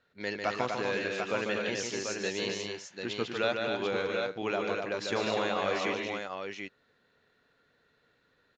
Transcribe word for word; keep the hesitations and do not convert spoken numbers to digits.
Mais par contre, le, le football américain, c'est devient plus populaire pour, euh, pour la population moins âgée.